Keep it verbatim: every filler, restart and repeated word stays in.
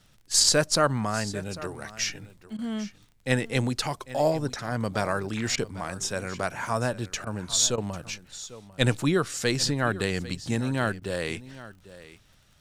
sets our mind sets in a direction. In a direction. Mm-hmm. And and we talk all the time about our leadership mindset and about how that determines so much. And if we are facing our day and beginning our day